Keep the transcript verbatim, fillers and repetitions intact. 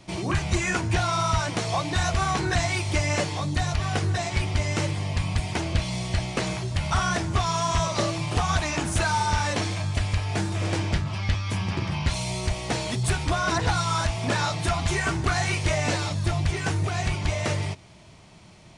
With you gone, I'll never make it, I'll never make it. I fall apart inside. You took my heart, now don't you break it, now don't you break it.